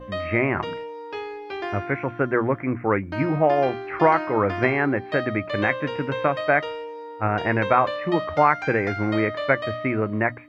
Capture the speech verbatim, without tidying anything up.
jammed. Officials said they're looking for a U-Haul truck or a van that's said to be connected to the suspect. Uh, and about two o'clock today is when we expect to see the next